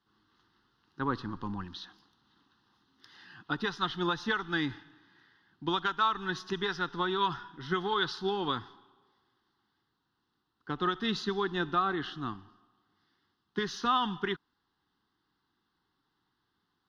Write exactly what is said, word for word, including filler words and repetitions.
Давайте мы помолимся. Отец наш милосердный, благодарность Тебе за Твое живое Слово, которое Ты сегодня даришь нам. Ты сам приходишь